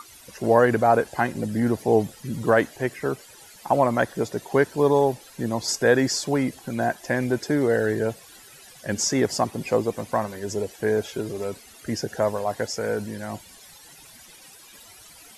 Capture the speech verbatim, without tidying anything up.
that's worried about it painting a beautiful, great picture. I want to make just a quick little, you know, steady sweep in that ten to two area and see if something shows up in front of me. Is it a fish? Is it a piece of cover? Like I said, you know.